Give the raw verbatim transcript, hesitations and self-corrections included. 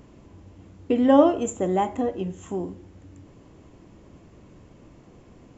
below is the letter in full